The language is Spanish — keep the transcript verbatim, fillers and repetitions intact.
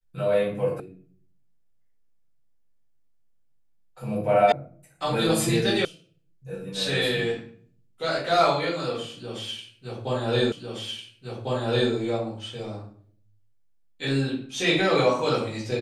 no voy a importar, como para Aunque los reducir ministerios el dinero, sí. se... ca- Cada gobierno los, los, los pone a dedo, los, los pone a dedo, digamos. O sea, el, sí, creo que bajó los ministerios.